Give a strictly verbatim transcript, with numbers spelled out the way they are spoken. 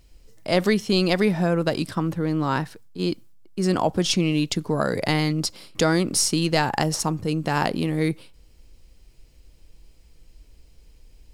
everything, every hurdle that you come through in life, it is an opportunity to grow, and don't see that as something that, you know,